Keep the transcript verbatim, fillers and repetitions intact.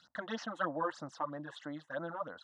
conditions are worse in some industries than in others.